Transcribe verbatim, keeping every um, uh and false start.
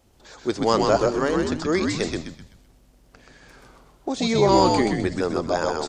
with one that ran to greet him. "What are you arguing with them about?"